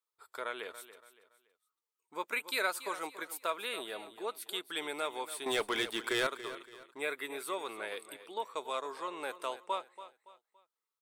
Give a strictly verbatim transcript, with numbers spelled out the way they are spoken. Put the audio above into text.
королевств. Вопреки расхожим представлениям, готские племена вовсе не были дикой ордой. Неорганизованная и плохо вооруженная толпа